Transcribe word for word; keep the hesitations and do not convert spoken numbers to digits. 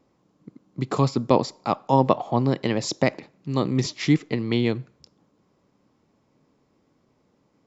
Because the bouts are all about honour and respect, not mischief and mayhem.